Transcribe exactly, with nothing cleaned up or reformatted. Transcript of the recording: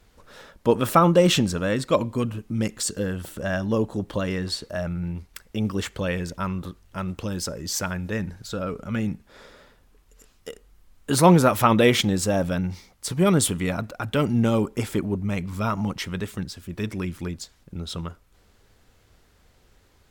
But the foundations of it, it's got a good mix of uh, local players, um, English players, and and players that he's signed in. So, I mean, as long as that foundation is there, then, to be honest with you, I, I don't know if it would make that much of a difference if he did leave Leeds in the summer.